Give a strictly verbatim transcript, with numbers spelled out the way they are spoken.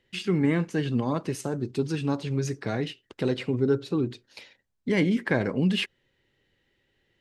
instrumentos, as notas, sabe? Todas as notas musicais, porque ela tinha ouvido absoluto. E aí, cara, um dos